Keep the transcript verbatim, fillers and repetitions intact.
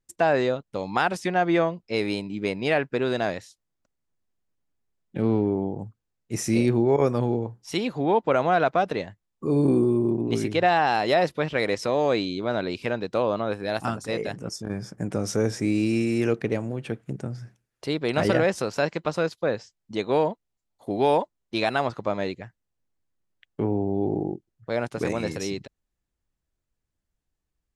estadio, tomarse un avión y, ven- y venir al Perú de una vez. Uh, ¿y si Eh, jugó o no jugó? sí, jugó por amor a la patria. Ni Uy. siquiera, ya después regresó y bueno, le dijeron de todo, ¿no? Desde A hasta Ah, la ok, Z. entonces, entonces sí lo quería mucho aquí entonces. Sí, pero y no solo Allá. eso, ¿sabes qué pasó después? Llegó, jugó y ganamos Copa América. Uh, Fue nuestra segunda buenísimo. estrellita.